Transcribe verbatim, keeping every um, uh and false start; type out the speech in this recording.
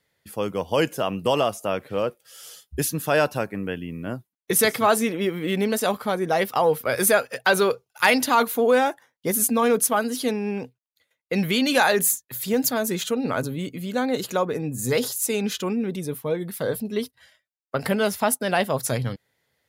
die Folge heute am Donnerstag hört, ist ein Feiertag in Berlin, ne? Ist ja quasi, wir, wir nehmen das ja auch quasi live auf. Ist ja, also ein Tag vorher, jetzt ist neun Uhr zwanzig in, in weniger als vierundzwanzig Stunden. Also wie, wie lange? Ich glaube, in sechzehn Stunden wird diese Folge veröffentlicht. Man könnte das fast eine Live-Aufzeichnung.